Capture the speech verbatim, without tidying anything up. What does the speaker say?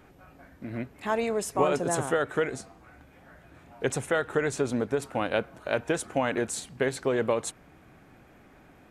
Mm-hmm. How do you respond well, to it's that? A fair criti- it's a fair criticism at this point. At, at this point, it's basically about